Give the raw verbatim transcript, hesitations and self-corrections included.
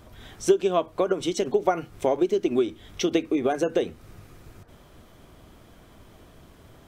Dự kỳ họp có đồng chí Trần Quốc Văn, Phó Bí thư Tỉnh ủy, Chủ tịch Ủy ban nhân dân tỉnh.